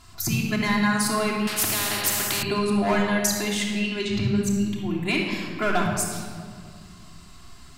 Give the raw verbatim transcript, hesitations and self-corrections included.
seed, banana, soybeans, carrots, potatoes, walnuts, fish, green vegetables, meat, whole grain products.